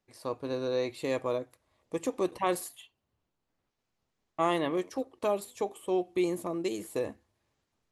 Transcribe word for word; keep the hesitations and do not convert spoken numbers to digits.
sohbet ederek şey yaparak. Böyle çok böyle ters, aynen böyle çok ters çok soğuk bir insan değilse